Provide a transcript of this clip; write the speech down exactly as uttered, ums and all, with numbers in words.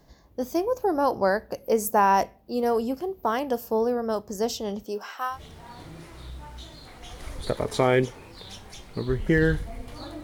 The thing with remote work is that, you know, you can find a fully remote position, and if you have... Step outside, over here.